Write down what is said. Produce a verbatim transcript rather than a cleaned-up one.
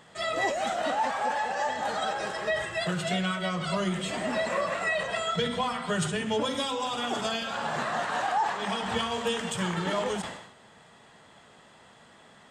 Christine, I gotta preach. Be quiet, Christine, but we got a lot out of that. We hope y'all did too. We always